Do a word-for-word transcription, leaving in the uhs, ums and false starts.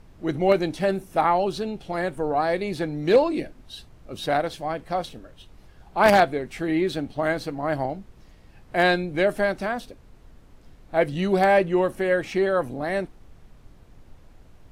With more than ten thousand plant varieties and millions of satisfied customers. I have their trees and plants at my home, and they're fantastic. Have you had your fair share of land